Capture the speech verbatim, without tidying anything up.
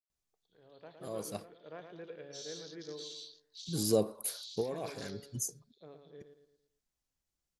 راح اه صح. ليفر... راح لر- آه، ريال مدريد اهو. بالظبط. هو راح يعني. اه ايه.